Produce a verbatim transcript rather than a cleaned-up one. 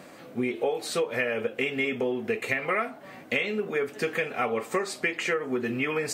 We also have enabled the camera, and we have taken our first picture with the newly